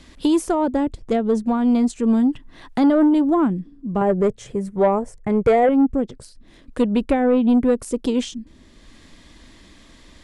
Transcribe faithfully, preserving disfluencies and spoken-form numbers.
He saw that there was one instrument, and only one, by which his vast and daring projects could be carried into execution.